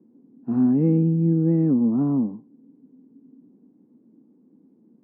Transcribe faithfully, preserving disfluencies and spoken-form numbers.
あいうえおあお